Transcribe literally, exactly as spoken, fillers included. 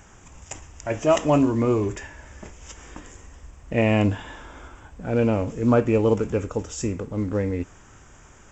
I've got one removed, and I don't know, it might be a little bit difficult to see, but let me bring the